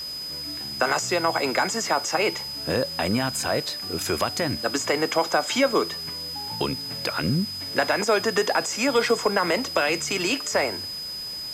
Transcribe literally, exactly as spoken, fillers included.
Dann hast du ja noch ein ganzes Jahr Zeit. Hä? Ein Jahr Zeit? Für was denn? Na, bis deine Tochter vier wird. Und dann? Na, dann sollte das erzieherische Fundament bereits gelegt sein.